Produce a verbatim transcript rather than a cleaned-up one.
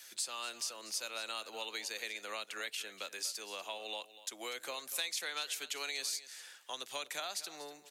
Good signs on Saturday night. The Wallabies are heading in the right direction, but there's still a whole lot to work on. Thanks very much for joining us on the podcast, and we'll